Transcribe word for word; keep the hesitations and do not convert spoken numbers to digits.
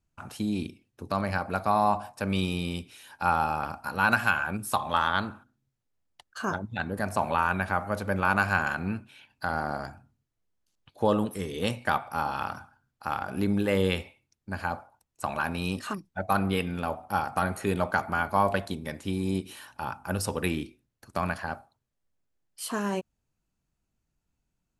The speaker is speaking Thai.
ที่ถูกต้องไหมครับแล้วก็จะมีร้านอาหารสองร้านร้านอาค่ะหารด้วยกันสองร้านนะครับก็จะเป็นร้านอาหารอ่าครัวลุงเอ๋กับอ่าอ่าริมเลนะครับสองร้านนี้แล้ค่ะวตอนเย็นเราอ่าตอนกลางคืนเรากลับมาก็ไปกินกันที่อ่าอนุสาวรีย์ถูกต้องนะครับใช่